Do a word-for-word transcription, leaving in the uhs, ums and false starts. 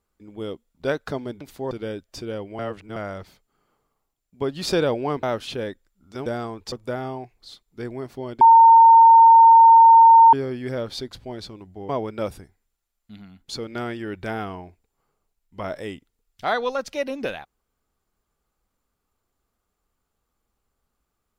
whip. That coming forth to that to that one average five. But you said that one five check, them down to downs, they went for it. You have six points on the board with nothing. Mm-hmm. So now you're down by eight. All right, well, let's get into that.